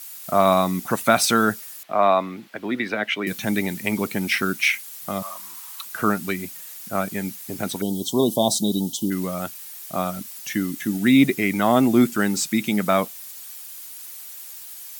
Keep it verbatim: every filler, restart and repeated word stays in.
um, professor. Um, I believe he's actually attending an Anglican church um, currently uh, in in Pennsylvania. It's really fascinating to uh, uh, to to read a non-Lutheran speaking about